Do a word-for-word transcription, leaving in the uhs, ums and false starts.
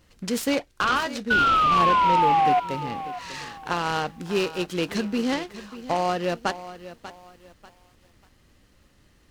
जिसे आज भी भारत में लोग देखते हैं। आ, ये एक लेखक भी हैं और